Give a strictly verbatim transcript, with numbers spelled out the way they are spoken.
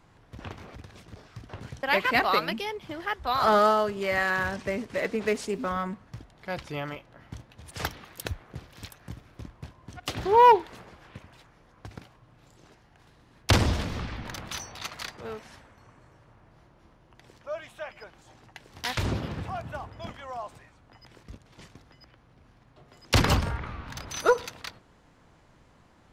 Did I have camping. bomb again? Who had bomb? Oh yeah, they, they. I think they see bomb. God damn it! Woo! Move. Thirty seconds. Time's up. Move your asses. Ooh.